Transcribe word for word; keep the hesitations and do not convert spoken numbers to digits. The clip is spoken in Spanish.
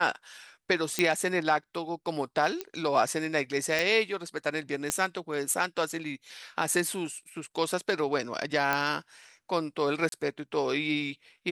pero si hacen el acto como tal, lo hacen en la iglesia de ellos, respetan el Viernes Santo, Jueves Santo, hacen, li- hacen sus, sus cosas, pero bueno, allá con todo el respeto y todo. Y,